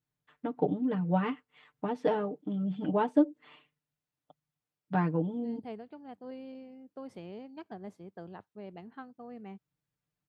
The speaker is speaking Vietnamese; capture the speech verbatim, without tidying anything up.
nó cũng là quá quá s ừm, quá sức. Và cũng Ừm, thì nói chung là tôi tôi sẽ nhất định là sẽ tự lập về bản thân tôi mà.